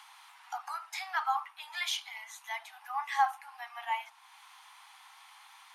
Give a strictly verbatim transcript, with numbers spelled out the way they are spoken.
A good thing about English is that you don't have to memorize